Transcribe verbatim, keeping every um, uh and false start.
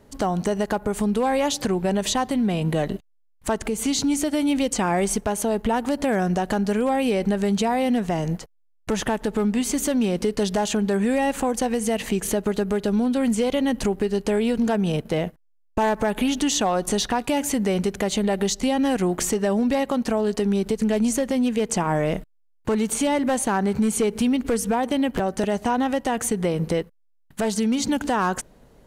Tonte dhe ka përfunduar jashtë rrugë në fshatin Mengël. Fatkeqësisht njëzet e një vjeçari si pasojë e plagëve të rënda kanë ndërruar jetë në vendngjarje në vend. Për shkak të përmbysjes së mjetit është dashur ndërhyrja e forcave zjarrfikse për të bërë të mundur nxjerrjen e trupit të të riut nga mjeti. Paraprakisht dyshohet se shkaki i aksidentit ka qenë lagështia në rrugë si dhe humbja e kontrollit të mjetit nga njëzet e një vjeçari. Policia e Elbasanit nisi hetimin për zbardhjen e plotë të rrethanave të aksidentit. Vazhdimisht në këtë aks